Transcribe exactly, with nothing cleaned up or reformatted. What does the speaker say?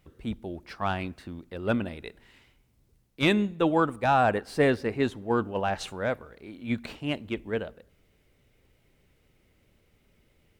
people trying to eliminate it. In the Word of God, it says that His Word will last forever. You can't get rid of it.